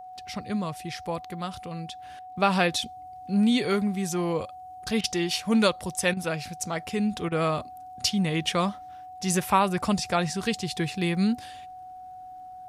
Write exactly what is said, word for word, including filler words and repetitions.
schon immer viel Sport gemacht und war halt nie irgendwie so richtig hundert Prozent, sag ich jetzt mal, Kind oder Teenager. Diese Phase konnte ich gar nicht so richtig durchleben.